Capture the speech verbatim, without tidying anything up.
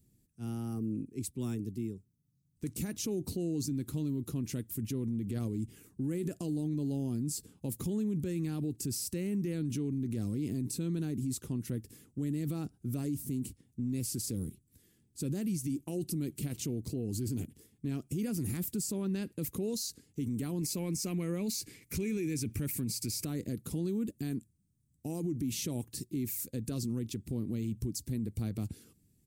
um, explain the deal. The catch-all clause in the Collingwood contract for Jordan De Goey read along the lines of Collingwood being able to stand down Jordan De Goey and terminate his contract whenever they think necessary. So that is the ultimate catch-all clause, isn't it? Now, he doesn't have to sign that, of course. He can go and sign somewhere else. Clearly, there's a preference to stay at Collingwood, and I would be shocked if it doesn't reach a point where he puts pen to paper